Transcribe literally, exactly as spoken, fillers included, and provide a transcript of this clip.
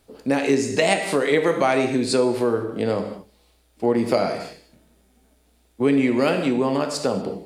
Now, is that for everybody who's over, you know, forty-five? When you run, you will not stumble.